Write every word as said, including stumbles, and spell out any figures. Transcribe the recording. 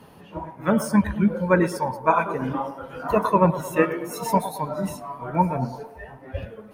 vingt-cinq rue Convalescence Barakani, quatre-vingt-dix-sept, six cent soixante-dix, Ouangani